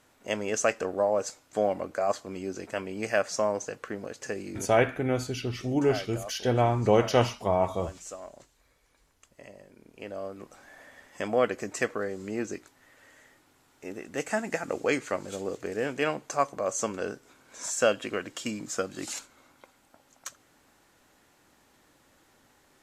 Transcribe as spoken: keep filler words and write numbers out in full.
I mean, it's like the rawest form of gospel music. I mean, you have songs that pretty much tell you zeitgenössische schwule Schriftsteller deutscher Sprache. And, you know, and more the contemporary music, it, they kind of got away from it a little bit. They, they don't talk about some of the subject or the key subjects.